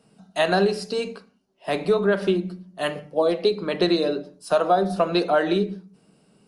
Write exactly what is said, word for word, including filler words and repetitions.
Annalistic, hagiographic, and poetic material survives from the early